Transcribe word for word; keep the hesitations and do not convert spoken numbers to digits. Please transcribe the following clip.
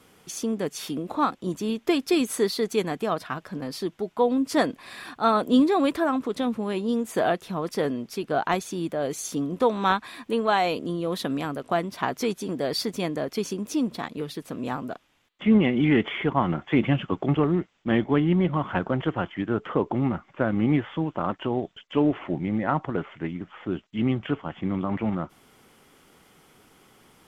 新的情况，以及对这次事件的调查可能是不公正。呃，您认为特朗普政府会因此而调整这个 I C E 的行动吗？另外，您有什么样的观察？最近的事件的最新进展又是怎么样的？今年一月七号呢，这一天是个工作日。美国移民和海关执法局的特工呢，在明尼苏达州州府明尼阿波利斯的一次移民执法行动当中呢，